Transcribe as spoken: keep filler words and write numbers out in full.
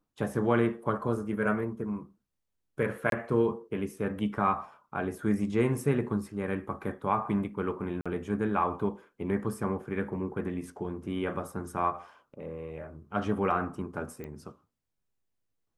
Cioè, se vuole qualcosa di veramente mh, perfetto e le si addica alle sue esigenze, le consiglierei il pacchetto A, quindi quello con il noleggio dell'auto, e noi possiamo offrire comunque degli sconti abbastanza eh, agevolanti in tal senso.